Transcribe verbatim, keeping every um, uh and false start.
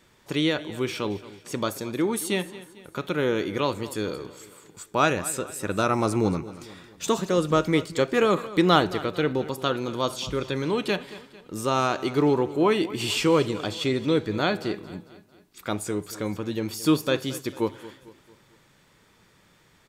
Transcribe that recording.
Трие вышел Себастьян Дриусси, который играл вместе в паре с Сердаром Азмуном. Что хотелось бы отметить? Во-первых, пенальти, который был поставлен на двадцать четвёртой минуте за игру рукой. Еще один очередной пенальти. В конце выпуска мы подведем всю статистику